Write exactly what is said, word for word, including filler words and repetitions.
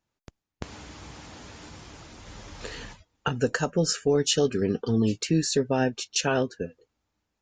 Of the couple's four children, only two survived childhood.